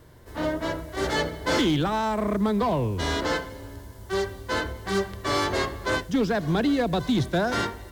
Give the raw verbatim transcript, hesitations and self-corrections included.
Pilar Mangol. Josep Maria Batista